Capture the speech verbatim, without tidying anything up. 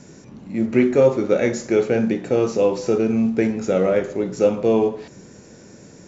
you break off with your ex girlfriend because of certain things ah right for example